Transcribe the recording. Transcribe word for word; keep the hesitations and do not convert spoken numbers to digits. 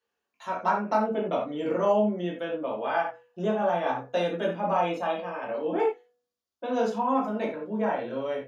ถ้าตั้ง ตั้งเป็นแบบมีร่ม มีเป็นแบบว่า เรียกอะไรอะ เต็นท์เป็นผ้าใบชายหาดอะ อุ๊ย น่าจะชอบทั้งเด็กทั้งผู้ใหญ่เลย